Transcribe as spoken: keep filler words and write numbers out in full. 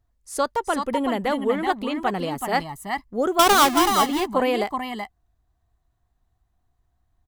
சொத்த பல் பிடுங்கினத ஒழுங்கா க்ளீன் பண்ணலையா சார்? ஒரு வாரம் ஆகியும் வலியே குறையல.